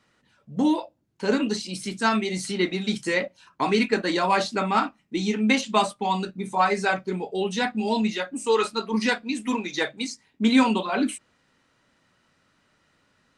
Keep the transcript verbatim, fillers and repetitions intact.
Bu tarım dışı istihdam verisiyle birlikte Amerika'da yavaşlama ve yirmi beş baz puanlık bir faiz arttırımı olacak mı olmayacak mı? Sonrasında duracak mıyız durmayacak mıyız? Milyon dolarlık